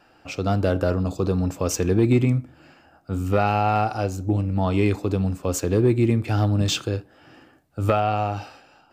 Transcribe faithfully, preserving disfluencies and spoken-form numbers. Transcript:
شدن در درون خودمون فاصله بگیریم و از بنمایه خودمون فاصله بگیریم که همون عشقه و